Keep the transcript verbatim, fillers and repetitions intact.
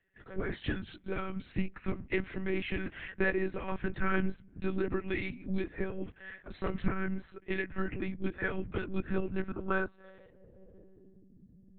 questions, um, seek some information that is oftentimes deliberately withheld, sometimes inadvertently withheld, but withheld nevertheless.